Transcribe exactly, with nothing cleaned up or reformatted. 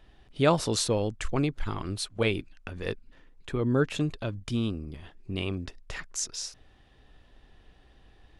He also sold twenty pounds weight of it to a merchant of Digne named Taxus.